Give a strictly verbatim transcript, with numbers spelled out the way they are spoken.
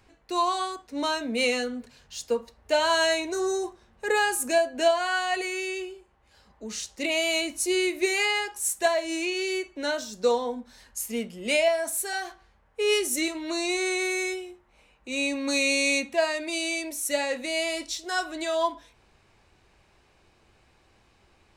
тот момент, чтоб тайну разгадали. Уж третий век стоит наш дом средь леса и зимы, и мы томимся вечно в нем.